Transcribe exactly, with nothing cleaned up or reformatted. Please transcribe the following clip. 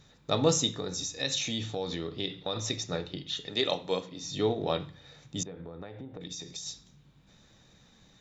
Number sequence is S three four zero eight one six nine H and date of birth is zero one December nineteen thirty-six.